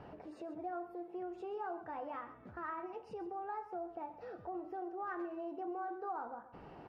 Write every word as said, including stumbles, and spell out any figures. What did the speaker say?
Și vreau să fiu și eu ca ea, harnic și bulos suflet, cum sunt oamenii din Moldova.